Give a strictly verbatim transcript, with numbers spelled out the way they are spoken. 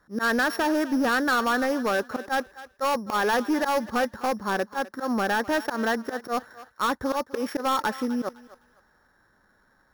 नानासाहेब ह्या नावानय वळखतात तो बालाजीराव भट हो भारतातलो मराठा साम्राज्याचो आठवो पेशवा आशिल्लो।